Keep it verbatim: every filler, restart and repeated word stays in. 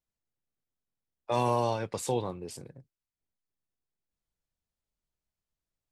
ああ、やっぱそうなんですね。